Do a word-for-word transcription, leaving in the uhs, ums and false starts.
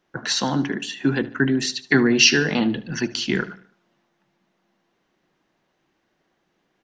Mark Saunders, who had produced "Erasure" and "The Cure".